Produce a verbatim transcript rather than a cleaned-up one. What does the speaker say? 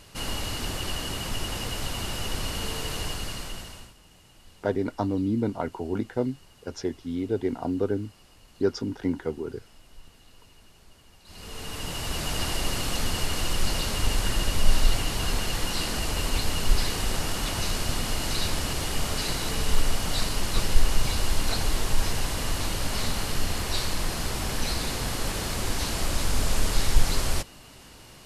Bei den anonymen Alkoholikern erzählt jeder den anderen, wie er zum Trinker wurde.